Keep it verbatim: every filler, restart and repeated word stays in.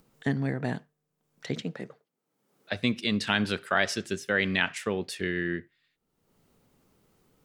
And we're about teaching people. I think in times of crisis, it's very natural to